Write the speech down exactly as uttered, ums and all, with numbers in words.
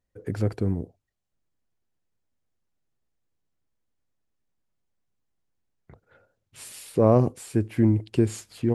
Exactement. Ça, c'est une question